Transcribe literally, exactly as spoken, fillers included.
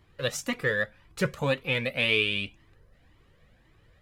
the sticker to put in a